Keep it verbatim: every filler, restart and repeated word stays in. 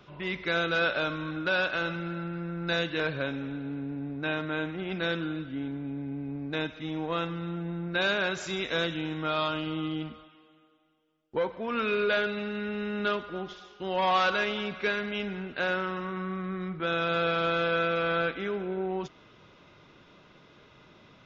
ربك لأملأن جهنم من الجنة والناس أجمعين وكلا نقص عليك من أنباء الرسل